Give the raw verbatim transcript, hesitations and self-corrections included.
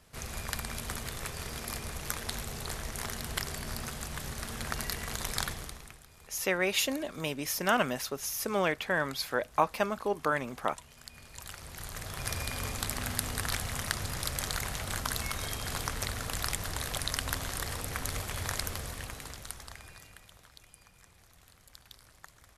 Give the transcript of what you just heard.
Ceration may be synonymous with similar terms for alchemical burning process.